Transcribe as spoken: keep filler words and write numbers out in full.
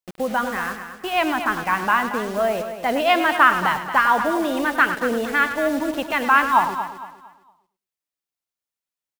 พูดบ้างนะพี่เอ็มมาสั่งการบ้านจริงเว้ยแต่พี่เอ็มมาสั่งแบบจะเอาพรุ่งนี้มาสั่งคืนนี้ห้าทุ่มเพิ่งคิดการบ้านออก